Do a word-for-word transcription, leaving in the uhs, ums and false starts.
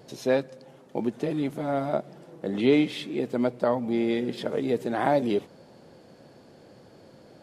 وبالتالي فالجيش يتمتع بشرعية عالية.